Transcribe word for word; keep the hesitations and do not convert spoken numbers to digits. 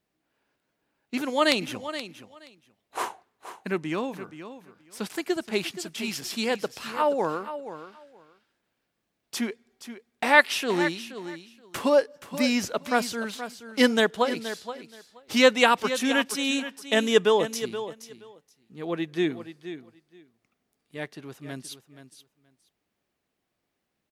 Even one angel. Even one angel. And it would be over. Be over. So think of the so patience of, the of Jesus. Jesus. He had the power, had the power to, to actually, actually put, put these oppressors, these oppressors in, their place. in their place. He had the opportunity, had the opportunity and the ability. And the ability. And the ability. Yet what did he do? What did he do? He acted with immense